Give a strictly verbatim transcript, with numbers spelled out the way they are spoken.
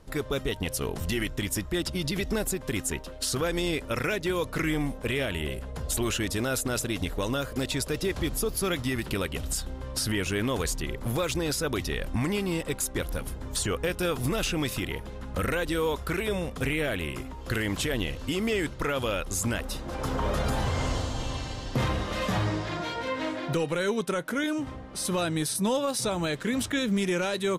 По пятницу в девять тридцать пять и девятнадцать тридцать. С вами Радио Крым Реалии. Слушайте нас на средних волнах на частоте пятьсот сорок девять килогерц. Свежие новости, важные события, мнения экспертов. Все это в нашем эфире. Радио Крым Реалии. Крымчане имеют право знать. Доброе утро, Крым! С вами снова самое крымское в мире радио